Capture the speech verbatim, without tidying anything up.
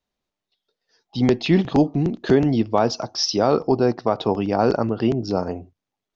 Die Methylgruppen können jeweils axial oder äquatorial am Ring sein.